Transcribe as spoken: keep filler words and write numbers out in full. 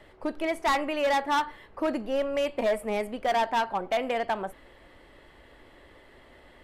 खुद के लिए स्टैंड भी ले रहा था, खुद गेम में तहस नहस भी कर रहा था, कंटेंट दे रहा था,